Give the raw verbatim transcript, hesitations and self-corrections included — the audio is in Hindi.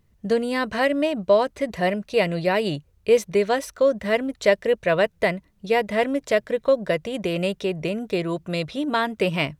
दुनिया भर में बौद्ध धर्म के अनुयायी इस दिवस को धर्म चक्र प्रवत्तन या धर्म चक्र को गति देने के दिन के रूप में भी मानते हैं।